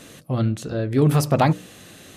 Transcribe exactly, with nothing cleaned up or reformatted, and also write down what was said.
Und äh, wie unfassbar dankbar